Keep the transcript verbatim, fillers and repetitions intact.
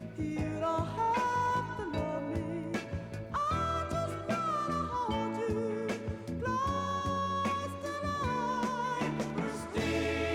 You don't have to love me, I just wanna hold you close tonight. Stay